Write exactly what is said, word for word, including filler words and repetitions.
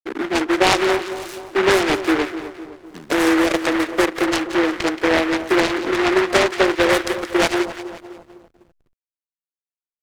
inolvidable y muy emotivo. Eh, de reconocer que no han sido en cuanto a emoción, y momento pues de ver que efectivamente